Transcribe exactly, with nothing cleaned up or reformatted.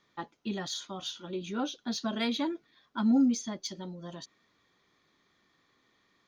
i l'esforç religiós es barregen amb un missatge de moderació.